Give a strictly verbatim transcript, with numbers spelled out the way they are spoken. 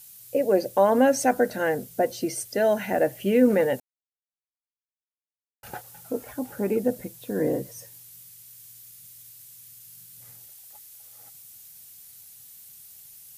It was almost supper time, but she still had a few minutes. Look how pretty the picture is.